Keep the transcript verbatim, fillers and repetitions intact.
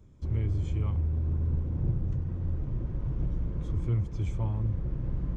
Mäßig hier zu fünfzig fahren.